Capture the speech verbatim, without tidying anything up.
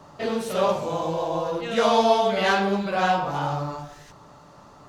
Tus ojos yo me alumbraban.